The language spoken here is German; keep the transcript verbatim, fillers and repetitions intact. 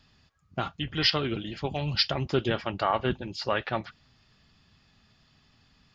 Nach biblischer Überlieferung stammte der von David im Zweikampf